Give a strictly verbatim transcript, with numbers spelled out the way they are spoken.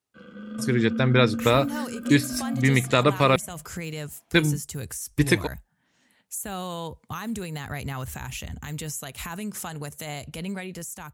Asgari ücretten birazcık daha üst bir miktarda para bir tık. So I'm doing that right now with fashion. I'm just like having fun with it, getting ready to stock